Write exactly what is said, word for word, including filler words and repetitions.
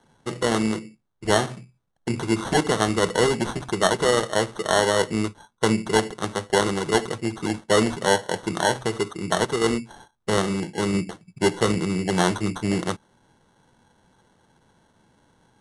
ähm, ja, interessiert daran seid, eure Geschichte weiter auszuarbeiten, kommt direkt einfach gerne mal direkt auf mich zu. Ich freue mich auch auf den Austausch jetzt im Weiteren ähm, und wir können im gemeinsamen Team